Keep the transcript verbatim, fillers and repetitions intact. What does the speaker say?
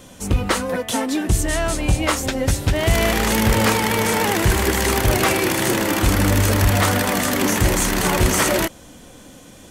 Can you tell me, is this fair? Is this how we say?